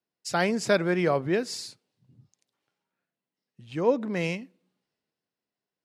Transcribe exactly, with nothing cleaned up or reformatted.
Science are very obvious. योग में